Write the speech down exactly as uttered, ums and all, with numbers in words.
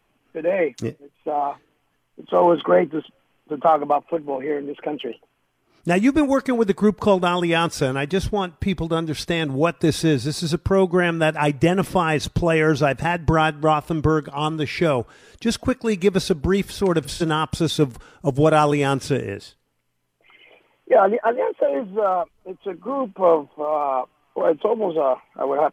today. Yeah. It's uh, it's always great to to talk about football here in this country. Now, you've been working with a group called Alianza, and I just want people to understand what this is. This is a program that identifies players. I've had Brad Rothenberg on the show. Just quickly give us a brief sort of synopsis of, of what Alianza is. Yeah, Alianza is uh, it's a group of, uh, well, it's almost a, I would have